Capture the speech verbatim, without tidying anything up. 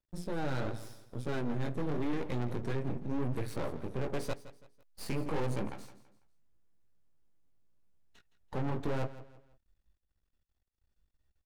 Esas, o sea, imagínate los días en los que tú eres muy pesado, que tú le pesas cinco veces más. ¿Cómo tú